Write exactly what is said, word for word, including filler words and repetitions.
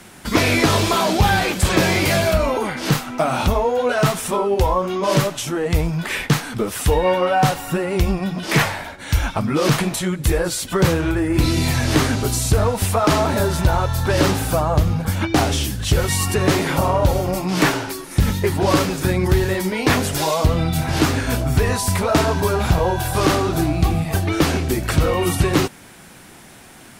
Me on my way to you. I hold out for one more drink before I think I'm looking too desperately, but so far has not been fun. I should just stay home. If one thing really means one, this club will hopefully be closed in